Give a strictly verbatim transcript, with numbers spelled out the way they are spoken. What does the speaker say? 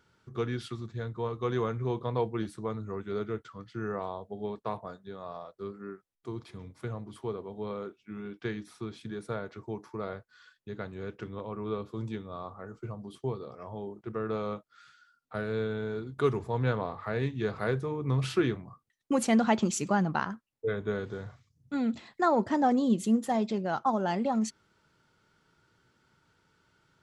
隔离十四天，隔隔离完之后，刚到布里斯班的时候，觉得这城市啊，包括大环境啊，都是都挺非常不错的。包括就是这一次系列赛之后出来，也感觉整个澳洲的风景啊还是非常不错的。然后这边的还各种方面吧，还也还都能适应嘛。目前都还挺习惯的吧？对对对。嗯，那我看到你已经在这个奥兰亮相。